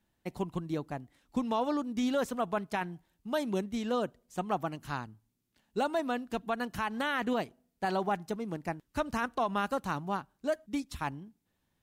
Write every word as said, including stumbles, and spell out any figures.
ไอ้คนคนเดียวกันคุณหมอวรุณดีเลิศสำหรับวันจันทร์ไม่เหมือนดีเลิศสำหรับวันอังคารและไม่เหมือนกับวันอังคารหน้าด้วยแต่ละวันจะไม่เหมือนกันคำถามต่อมาก็ถามว่าแล้วดิฉัน